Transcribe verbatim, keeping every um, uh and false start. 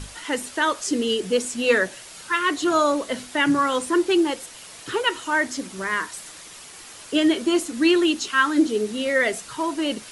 has felt to me this year fragile, ephemeral, something that's kind of hard to grasp. In this really challenging year, as COVID